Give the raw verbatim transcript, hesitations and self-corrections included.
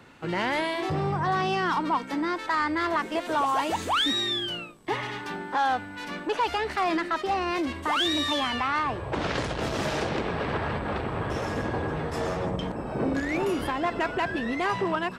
เอานะอะไรอ่ะออมบอกจะหน้าตาน่ารักเรียบร้อยเออไม่เคยแกล้งใครนะคะพี่แอนฟ้าดินเป็นพยานได้ฟ้าแลบๆๆอย่างนี้น่ากลัวนะคะ